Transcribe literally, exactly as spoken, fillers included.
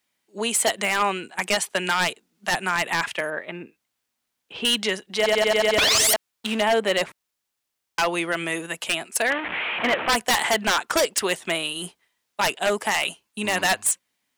we sat down, I guess, the night, that night after, and he just, just you know that if we remove the cancer, and it's like that had not clicked with me. Like, okay, you know, mm. that's,